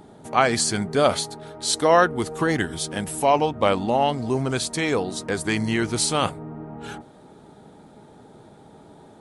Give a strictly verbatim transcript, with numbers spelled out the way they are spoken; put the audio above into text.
ice and dust, scarred with craters and followed by long luminous tails as they near the sun.